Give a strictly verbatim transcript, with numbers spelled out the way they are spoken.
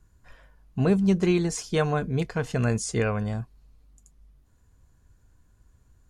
Мы внедрили схемы микрофинансирования.